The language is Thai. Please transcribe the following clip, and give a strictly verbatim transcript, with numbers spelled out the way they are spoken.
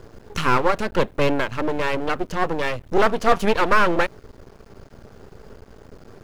ถามว่าถ้าเกิดเป็นอ่ะทำยังไงมึงรับผิดชอบยังไงมึงรับผิดชอบชีวิตอาม่ามึงไหม